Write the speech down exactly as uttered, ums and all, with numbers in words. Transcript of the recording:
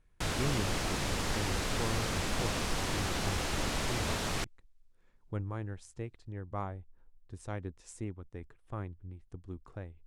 When miners staked nearby, decided to see what they could find beneath the blue clay.